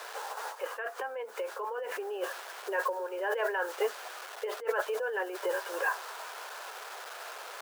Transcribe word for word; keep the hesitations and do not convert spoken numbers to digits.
Exactamente cómo definir la comunidad de hablantes es debatido en la literatura.